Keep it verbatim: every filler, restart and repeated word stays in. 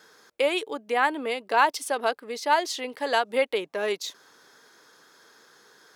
एहि उद्यानमे गाछसभक विशाल शृंखला भेटैत अछि।